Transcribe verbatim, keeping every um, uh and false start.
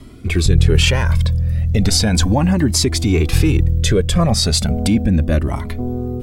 enters into a shaft and descends one hundred sixty-eight feet to a tunnel system deep in the bedrock.